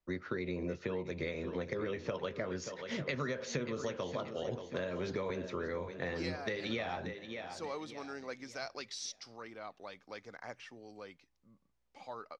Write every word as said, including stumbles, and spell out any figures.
recreating the feel of the game. Like I really felt like I was, every episode was like a level that I was going through, and yeah, that, yeah, yeah. So I was wondering, like, is that like straight up like like an actual like part